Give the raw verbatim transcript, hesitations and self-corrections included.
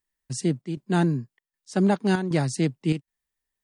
เสพติดนั้นสำนักงานยาเสพติด